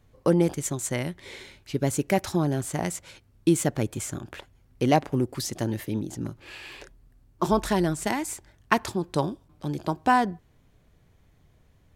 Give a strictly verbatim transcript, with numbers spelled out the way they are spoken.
honnête et sincère. J'ai passé quatre ans à l'I N S A S et ça n'a pas été simple. Et là, pour le coup, c'est un euphémisme. Rentrer à l'I N S A S, à trente ans, en n'étant pas